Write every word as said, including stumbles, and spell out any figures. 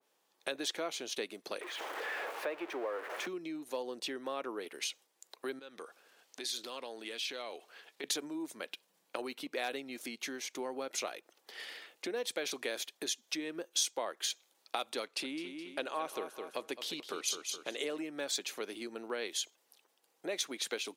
And discussions taking place. Thank you to our two new volunteer moderators. Remember, this is not only a show, it's a movement, and we keep adding new features to our website. Tonight's special guest is Jim Sparks, abductee and author of The Keepers, an alien message for the human race. Next week's special